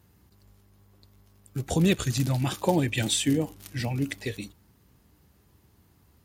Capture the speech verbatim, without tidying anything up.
Le premier président marquant est bien sûr Jean-Luc Théry.